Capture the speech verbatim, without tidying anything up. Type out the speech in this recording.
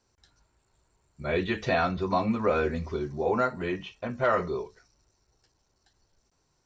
Major towns along the road include Walnut Ridge and Paragould.